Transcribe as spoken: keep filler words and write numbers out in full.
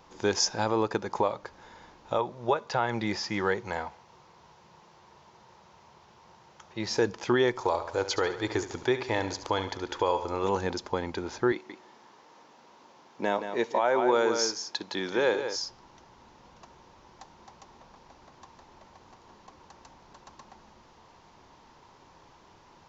this, have a look at the clock. Uh, what time do you see right now? You said three o'clock, that's right, because the big hand is pointing to the twelve and the little hand is pointing to the three. Now, now if, if I was, was to do this,